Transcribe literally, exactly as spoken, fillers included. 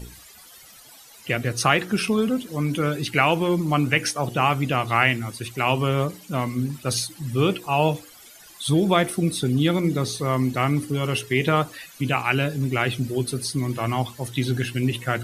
ja, der Zeit geschuldet und äh, ich glaube, man wächst auch da wieder rein. Also ich glaube, ähm, das wird auch so weit funktionieren, dass ähm, dann früher oder später wieder alle im gleichen Boot sitzen und dann auch auf diese Geschwindigkeit